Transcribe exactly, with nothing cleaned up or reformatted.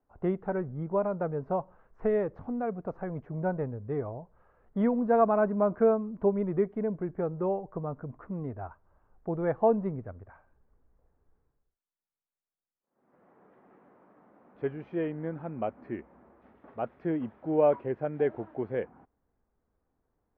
데이터를 이관한다면서 새해 첫날부터 사용이 중단됐는데요. 이용자가 많아진 만큼 도민이 느끼는 불편도 그만큼 큽니다. 보도에 헌진 기자입니다. 제주시에 있는 한 마트. 마트 입구와 계산대 곳곳에